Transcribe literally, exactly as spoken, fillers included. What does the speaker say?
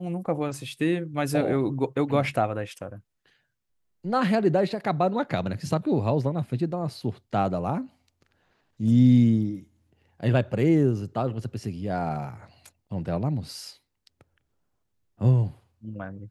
nunca vou assistir, mas eu, Ó, eu, go- eu hum, gostava da história. na realidade, de acabar não acaba, né? Porque você sabe que o House lá na frente ele dá uma surtada lá e aí vai preso e tal, começa a perseguir a. O nome dela lá, moço? Oh, Não lembro.